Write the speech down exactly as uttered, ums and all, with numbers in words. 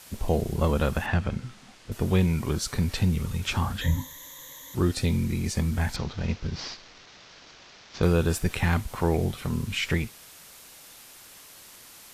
The pole lowered over heaven, but the wind was continually charging, rooting these embattled vapors, so that as the cab crawled from street